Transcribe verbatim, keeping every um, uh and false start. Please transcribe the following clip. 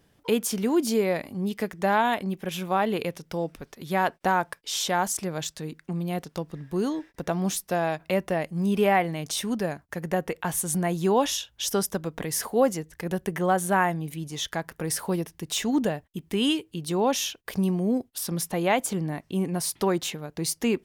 Эти люди никогда не проживали этот опыт. Я так счастлива, что у меня этот опыт был, потому что это нереальное чудо, когда ты осознаешь, что с тобой происходит, когда ты глазами видишь, как происходит это чудо, и ты идешь к нему самостоятельно и настойчиво. То есть ты